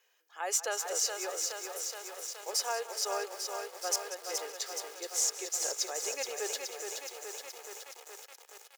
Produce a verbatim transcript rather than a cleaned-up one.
Heißt das, dass wir uns aushalten sollten? Was können wir denn tun? Jetzt gibt es da zwei Dinge, die wir tun.